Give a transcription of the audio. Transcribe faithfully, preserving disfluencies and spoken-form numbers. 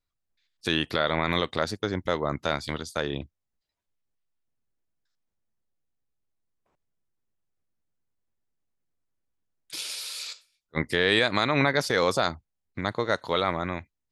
Sí, claro, mano, lo clásico siempre aguanta, siempre está ahí. ¿Con qué bebida? Mano, una gaseosa, una Coca-Cola, mano.